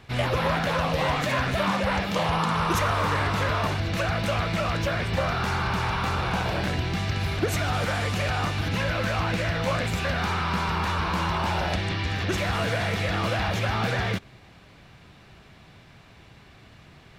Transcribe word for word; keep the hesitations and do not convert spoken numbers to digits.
It's gonna make you, that's gonna make